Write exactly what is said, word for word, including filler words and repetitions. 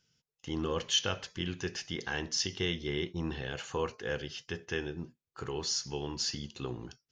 Die Nordstadt bildet die einzige je in Herford errichteten Großwohnsiedlung.